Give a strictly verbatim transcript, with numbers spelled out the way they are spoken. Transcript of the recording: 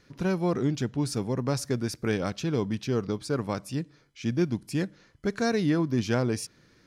Trevor începu să vorbească despre acele obiceiuri de observație și deducție pe care eu deja le